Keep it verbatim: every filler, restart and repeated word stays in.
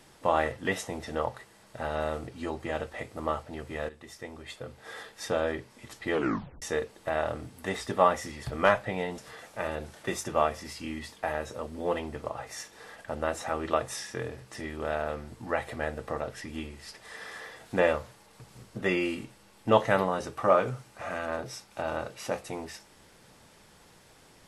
by listening to knock, um, you'll be able to pick them up and you'll be able to distinguish them. So it's purely that um, this device is used for mapping in, and this device is used as a warning device, and that's how we'd like to, to um, recommend the products are used. Now, the Knock Analyzer Pro has uh, settings